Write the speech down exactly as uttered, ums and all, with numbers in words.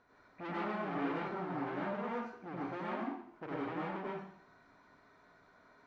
tienen numerosos milagros y son frecuentes.